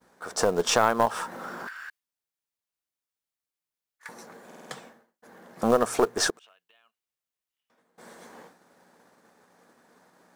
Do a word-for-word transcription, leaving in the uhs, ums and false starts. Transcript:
I've turned the chime off. I'm going to flip this upside